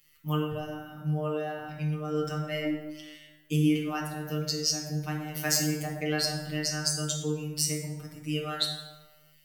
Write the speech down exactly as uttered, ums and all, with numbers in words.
molt, molt innovador també i l'altre doncs, és acompanyar i facilitar que les empreses doncs, puguin ser competitives